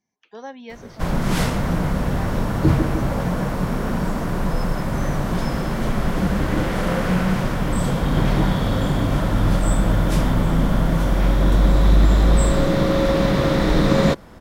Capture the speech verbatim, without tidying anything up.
Todavía se están